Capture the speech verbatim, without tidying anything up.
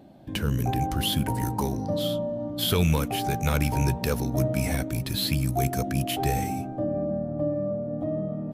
determined in pursuit of your goals, so much that not even the devil would be happy to see you wake up each day